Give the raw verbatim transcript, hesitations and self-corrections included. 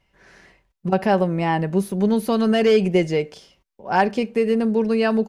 Bakalım yani bu bunun sonu nereye gidecek? O erkek dediğinin burnu yamuk